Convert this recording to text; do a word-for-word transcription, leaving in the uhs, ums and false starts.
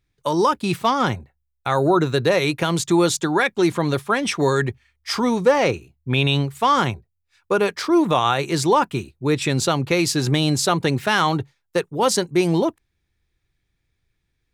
A lucky find! Our word of the day comes to us directly from the French word trouver, meaning find. But a trouvaille is lucky, which in some cases means something found that wasn't being looked